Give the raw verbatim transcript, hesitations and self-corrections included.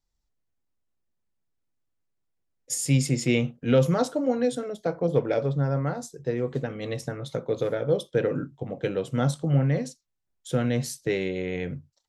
Sí, sí, sí. Los más comunes son los tacos doblados nada más. Te digo que también están los tacos dorados, pero l- como que los más comunes son este.